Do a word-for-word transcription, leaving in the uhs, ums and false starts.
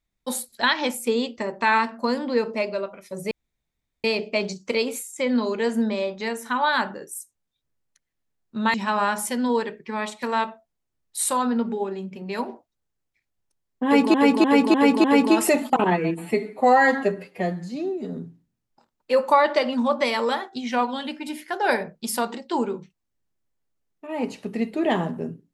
os- A receita, tá? Quando eu pego ela para fazer, pede três cenouras médias raladas. Mas ralar a cenoura, porque eu acho que ela some no bolo, entendeu? Eu, Ai, que, go- eu, go- eu, go- ai, que, eu que que gosto. você faz? Você corta picadinho? Eu corto ela em rodela e jogo no liquidificador. E só trituro. Ah, é tipo triturada.